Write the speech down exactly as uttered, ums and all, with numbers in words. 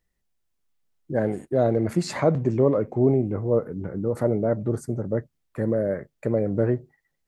يعني يعني ما فيش حد اللي هو الايقوني اللي هو اللي هو فعلا لاعب دور السنتر باك كما كما ينبغي.